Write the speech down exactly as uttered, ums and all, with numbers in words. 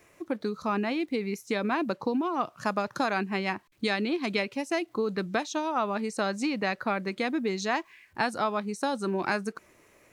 پرتوخانه پیویستی ما به کما خباتکاران هیا. یعنی اگر کسی که دبشا آواهی سازی در کار دکه ببیجه از آواهی سازمو از